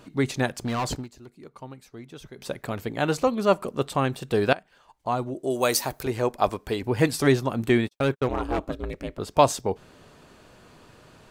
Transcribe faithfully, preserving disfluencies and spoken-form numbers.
reaching out to me, asking me to look at your comics, read your scripts, that kind of thing. And as long as I've got the time to do that, I will always happily help other people. Hence the reason that I'm doing it. I want to help as many people as possible.